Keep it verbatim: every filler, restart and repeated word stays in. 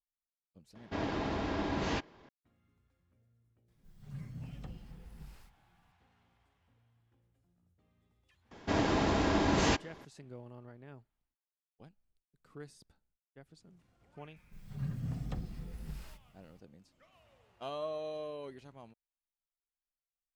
Oğlum sen Jefferson going on right now. What? Crisp Jefferson? twenty? I don't know what that means. Oh, you're talking about